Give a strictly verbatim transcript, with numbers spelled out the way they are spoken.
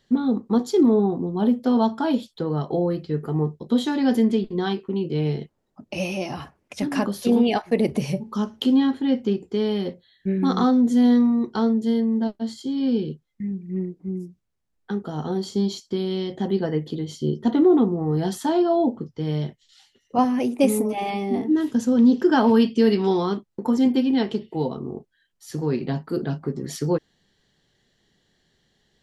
まあ、街も、もう割と若い人が多いというか、もうお年寄りが全然いない国で、ええ、あ、じゃあなん活気かすごくにあふれて。活気にあふれていて、まあ、うん。安全、安全だし、うんうんうん。なんか安心して旅ができるし、食べ物も野菜が多くて、わあ、いいですもう、ね。なんかそう、肉が多いっていうよりも、個人的には結構、あの、すごい楽、楽ですごい